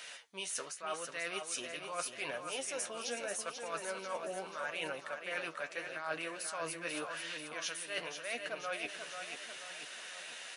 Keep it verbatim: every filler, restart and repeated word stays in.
Misa u slavu Devici ili Gospina misa služena je svakodnevno u Marijinoj kapeli u katedrali u Salisburyu. Još od srednjeg veka mnogi